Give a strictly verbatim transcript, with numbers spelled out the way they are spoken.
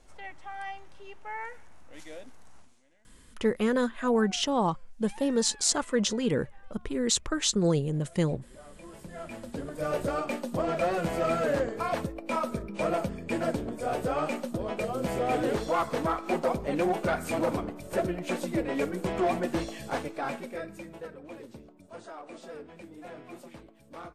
Mister Timekeeper. Very good. Doctor Anna Howard Shaw, the famous suffrage leader, appears personally in the film.